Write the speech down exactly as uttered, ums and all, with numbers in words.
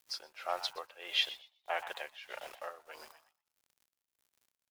in transportation, architecture, and urban